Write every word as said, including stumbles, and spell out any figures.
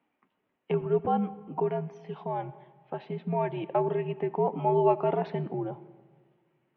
Europan gorantz zihoan faxismoari aurre egiteko modu bakarra zen hura.